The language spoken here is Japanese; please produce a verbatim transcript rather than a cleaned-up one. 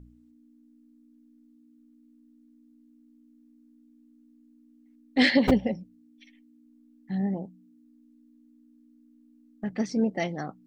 はい。私みたいな